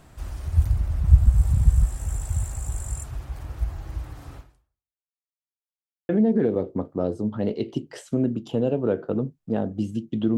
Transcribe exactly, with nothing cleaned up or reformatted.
Dönemine göre bakmak lazım. Hani etik kısmını bir kenara bırakalım. Yani bizlik bir durum